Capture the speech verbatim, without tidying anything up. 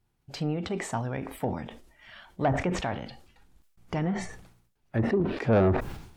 Continue to accelerate forward. Let's get started. Dennis? I think uh,